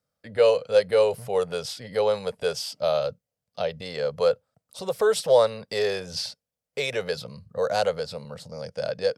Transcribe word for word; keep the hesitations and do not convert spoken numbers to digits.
go that go for this, go in with this uh, idea. But so the first one is atavism or atavism or something like that. Yeah,